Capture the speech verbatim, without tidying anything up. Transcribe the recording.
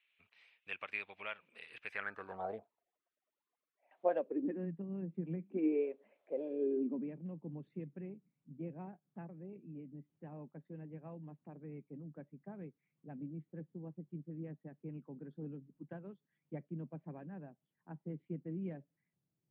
del Partido Popular, especialmente el de Madrid? Bueno, primero de todo decirle que, que el gobierno, como siempre, llega tarde y en esta ocasión ha llegado más tarde que nunca, si cabe. La ministra estuvo hace quince días aquí en el Congreso de los Diputados y aquí no pasaba nada. Hace siete días